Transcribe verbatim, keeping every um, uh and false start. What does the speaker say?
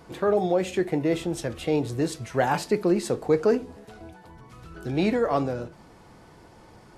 Internal moisture conditions have changed this drastically so quickly. The meter on the